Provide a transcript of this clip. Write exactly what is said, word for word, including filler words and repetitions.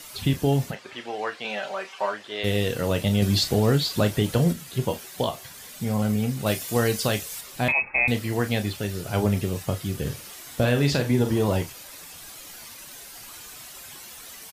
people, like the people working at like Target or like any of these stores, like they don't give a fuck. You know what I mean? Like where it's like, I, if you're working at these places, I wouldn't give a fuck either. But at least at B W, like